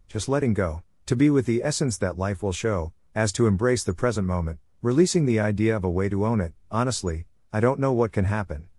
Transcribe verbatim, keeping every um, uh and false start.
just letting go, to be with the essence that life will show, as to embrace the present moment, releasing the idea of a way to own it. Honestly, I don't know what can happen,